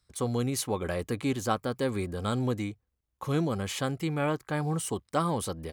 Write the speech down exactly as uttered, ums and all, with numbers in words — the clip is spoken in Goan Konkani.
रातचो मनीस वगडायतकीर जाता त्या वेदनांमदीं खंय मनःशांती मेळत काय म्हूण सोदतां हांव सध्या.